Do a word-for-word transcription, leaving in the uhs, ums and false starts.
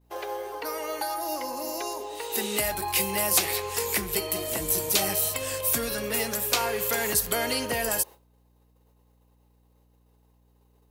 The Nebuchadnezzar convicted them to death, threw them in the fiery furnace, burning their last